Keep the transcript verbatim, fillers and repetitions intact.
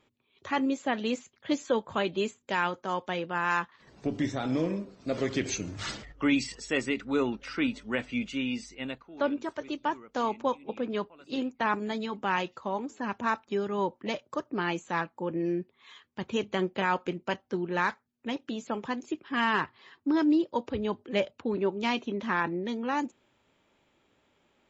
ท่านมิซาลิสคริสโซคอยดิสกล่าวต่อไปว่า Greece says it will treat refugees in accordance ตนจะปฏิบัติต่อพวกอพยพอิงตามนโยบายของสหภาพยุโรปและกฎหมายสากลประเทศดังกล่าวเป็นประตูหลักในปีสองพันสิบห้าเมื่อมีอพยพและผู้ยกย้ายถิ่นฐานหนึ่งล้าน